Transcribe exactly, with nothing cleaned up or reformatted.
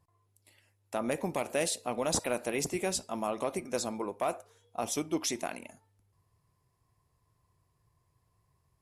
També comparteix algunes característiques amb el gòtic desenvolupat al sud d'Occitània.